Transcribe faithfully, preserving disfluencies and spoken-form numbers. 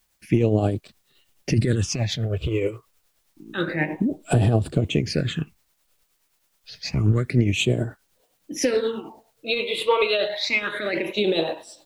feel like to get a session with you. Okay. A health coaching session. So what can you share? So you just want me to share for like a few minutes?